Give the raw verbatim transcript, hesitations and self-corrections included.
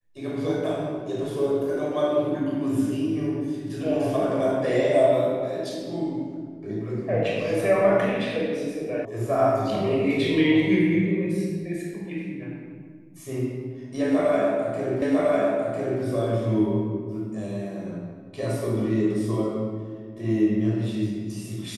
E que a pessoa tá, e a pessoa cada um abre um currículozinho e todo mundo fala Aham. pela tela. É tipo, lembra É, tipo, essa é uma crítica da sociedade exato, que a exatamente. gente meio que vive nesse, nesse cubículo, né? Sim. E aquela, aquele, e aquela, aquele episódio é, que é sobre a pessoa ter menos de, de cinco